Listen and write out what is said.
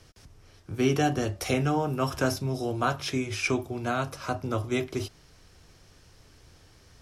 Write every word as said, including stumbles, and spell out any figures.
Weder der Tenno noch das Muromachi-Shogunat hatten noch wirklich